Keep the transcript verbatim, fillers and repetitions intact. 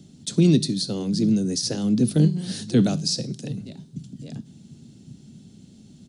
between the two songs, even though they sound different, mm-hmm. they're about the same thing. Yeah, yeah.